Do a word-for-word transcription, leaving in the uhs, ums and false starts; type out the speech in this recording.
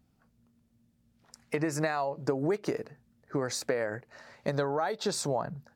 It is now the wicked who are spared, and the righteous one